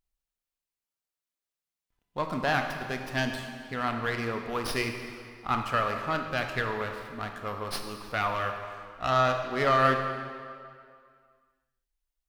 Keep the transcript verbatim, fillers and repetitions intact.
Welcome back to the Big Tent here on Radio Boise. I'm Charlie Hunt, back here with my co-host Luke Fowler. Uh, we are